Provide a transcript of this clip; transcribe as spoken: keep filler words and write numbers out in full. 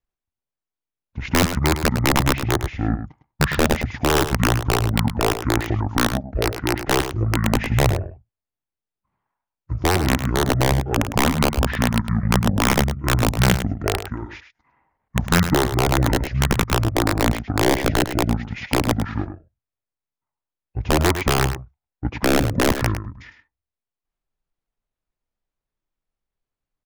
To stay connected and never miss an episode, be sure to subscribe to the Uncommon Leader Podcast on your favorite podcast platform that you listen on. And finally, if you have a moment, I would greatly appreciate if you would leave a rating and review for the podcast. Your feedback not only helps me to become a better host, but also helps others discover the show. Until next time, let's go and grow change.